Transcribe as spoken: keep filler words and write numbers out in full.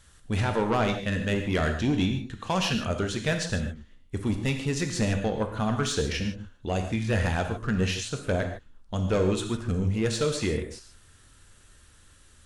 We have a right, and it may be our duty, to caution others against him, if we think his example or conversation likely to have a pernicious effect on those with whom he associates.